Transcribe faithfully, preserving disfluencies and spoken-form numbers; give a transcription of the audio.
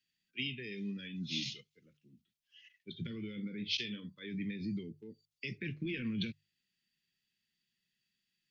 aprile e una in viso, per l'appunto. Lo spettacolo doveva andare in scena un paio di mesi dopo e per cui erano già